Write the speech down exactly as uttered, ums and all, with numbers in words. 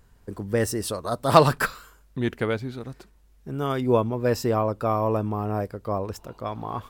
niin kuin vesisodat alkaa. Mitkä vesisodat? No juomavesi alkaa olemaan aika kallista kamaa.